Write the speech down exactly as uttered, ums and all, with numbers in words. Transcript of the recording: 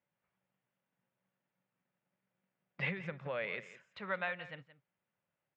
Whose employees? To Ramona's employees.